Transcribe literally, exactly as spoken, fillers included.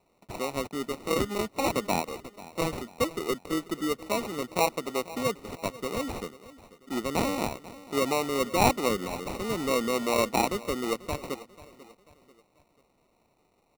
So hast du das irgendwo vorgebadet. So hast du das to be a function and profitable source of population. Even now, the moment of God was and know no more about it than the effect of